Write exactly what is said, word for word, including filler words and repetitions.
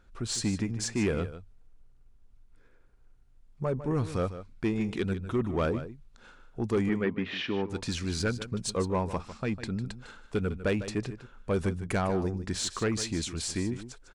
proceedings here. My brother, being in a good way, although you may be sure that his resentments are rather heightened than abated by the galling disgrace he has received,